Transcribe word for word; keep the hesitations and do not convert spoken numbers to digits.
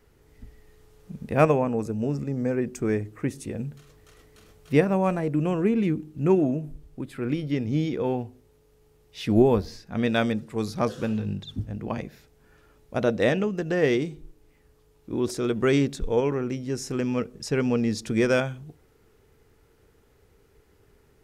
The other one was a Muslim married to a Christian. The other one, I do not really know which religion he or she was. I mean, I mean, it was husband and, and wife. But at the end of the day, we will celebrate all religious ceremonies together